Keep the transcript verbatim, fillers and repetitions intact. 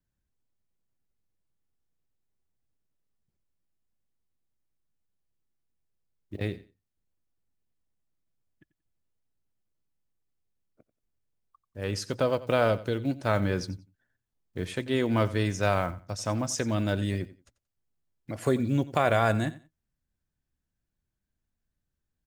E aí, é isso que eu tava para perguntar mesmo. Eu cheguei uma vez a passar uma semana ali, mas foi no Pará, né?